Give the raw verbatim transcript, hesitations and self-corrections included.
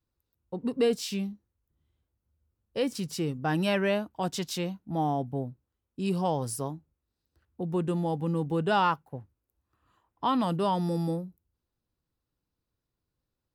okpukpechi, echiche banyere ọchịchị ma ọ bụ ihe ọzọ, obodo ma ọ bụ n'obodo akụ, ọnọdụ ọmụmụ,